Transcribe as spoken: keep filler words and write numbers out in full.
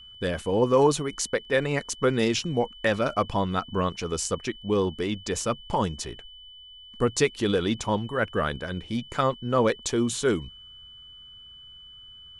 Therefore, those who expect any explanation whatever upon that branch of the subject will be disappointed. Particularly Tom Gradgrind, and he can't know it too soon.